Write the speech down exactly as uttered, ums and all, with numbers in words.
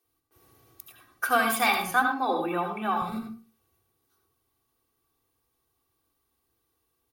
佢成身毛茸茸